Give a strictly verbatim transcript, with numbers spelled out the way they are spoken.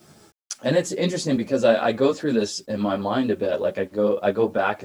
and it's interesting because I, I go through this in my mind a bit. Like I go, I go back